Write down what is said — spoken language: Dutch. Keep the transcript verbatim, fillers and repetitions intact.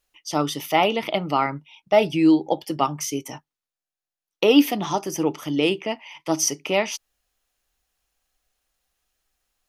zou ze veilig en warm bij Jules op de bank zitten. Even had het erop geleken dat ze kerst